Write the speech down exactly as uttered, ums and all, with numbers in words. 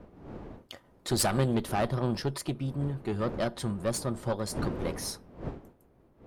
Zusammen mit weiteren Schutzgebieten gehört er zum Western Forest Komplex.